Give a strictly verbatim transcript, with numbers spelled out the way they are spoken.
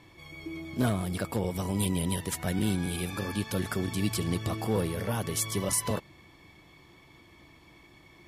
Но никакого волнения нет и в помине, и в груди только удивительный покой, радость и восторг.